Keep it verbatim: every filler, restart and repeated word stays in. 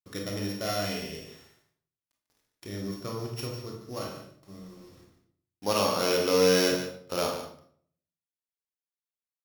porque también está, eh, que me gustó mucho fue cuál. Bueno, eh, lo de... Espera.